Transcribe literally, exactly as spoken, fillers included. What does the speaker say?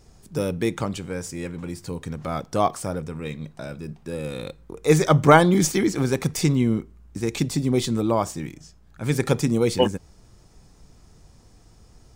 the big controversy everybody's talking about, Dark Side of the Ring. Uh, the, the is it a brand new series, or is it a continue? Is it a continuation of the last series? I think it's a continuation, well, isn't it?